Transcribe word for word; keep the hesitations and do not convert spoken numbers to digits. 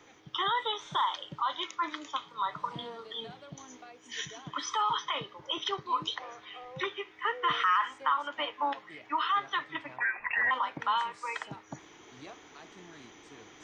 Can I just say, I did bring this up in my community. Star Stable, if you're watching this, if you put the hands down a bit more, your hands are flipping around like bird wings. Yep, I can read too.